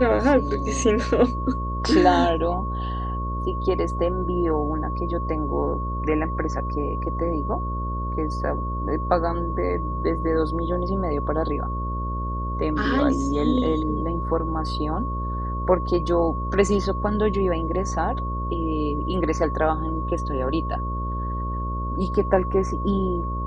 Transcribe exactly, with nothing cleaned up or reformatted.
trabajar, porque si no... Claro, si quieres te envío una que yo tengo de la empresa que, que te digo, que está, pagan de, desde dos millones y medio para arriba. Te envío Ay, ahí sí. el, el, la información, porque yo, preciso cuando yo iba a ingresar, eh, ingresé al trabajo en el que estoy ahorita. ¿Y qué tal que sí? Y